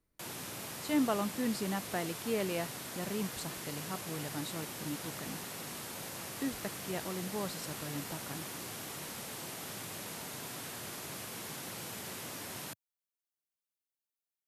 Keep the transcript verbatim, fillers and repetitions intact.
Cembalon kynsi näppäili kieliä ja rimpsahteli hapuilevan soittoni tukena. Yhtäkkiä olin vuosisatojen takana.